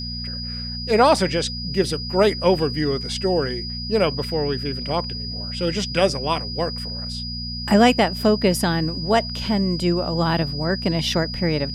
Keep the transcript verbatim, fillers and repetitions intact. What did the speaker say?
It also just gives a great overview of the story, you know, before we've even talked anymore. So it just does a lot of work for us. I like that focus on what can do a lot of work in a short period of